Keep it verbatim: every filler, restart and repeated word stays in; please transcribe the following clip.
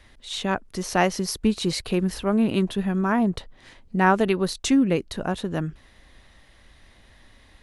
Sharp, decisive speeches came thronging into her mind, now that it was too late to utter them.